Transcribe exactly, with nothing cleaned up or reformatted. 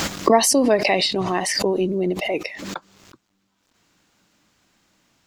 Russell Vocational High School in Winnipeg.